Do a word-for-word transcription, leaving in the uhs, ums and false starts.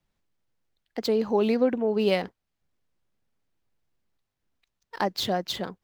अच्छा, ये Hollywood movie है। अच्छा अच्छा।